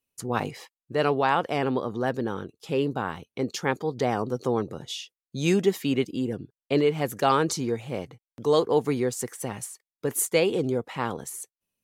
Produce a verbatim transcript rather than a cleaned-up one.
wife. Then a wild animal of Lebanon came by and trampled down the thorn bush. You defeated Edom, and it has gone to your head. Gloat over your success, but stay in your palace.